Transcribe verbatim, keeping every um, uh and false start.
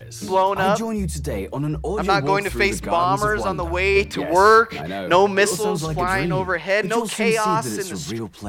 blown up. I join you today on an I'm not going to face bombers on the way to yes, work. No missiles like flying overhead. No chaos in the